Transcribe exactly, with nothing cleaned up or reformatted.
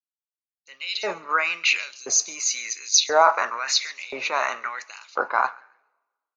The native range of the species is Europe and western Asia and North Africa.